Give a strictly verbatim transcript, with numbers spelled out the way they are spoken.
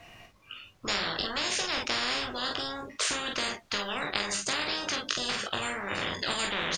Now imagine a guy walking through that door and starting to give orders.